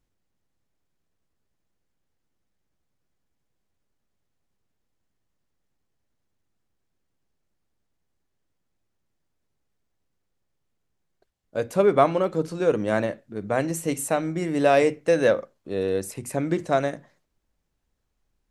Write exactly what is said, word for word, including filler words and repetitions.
E, tabii ben buna katılıyorum. Yani e, bence seksen bir vilayette de e, seksen bir tane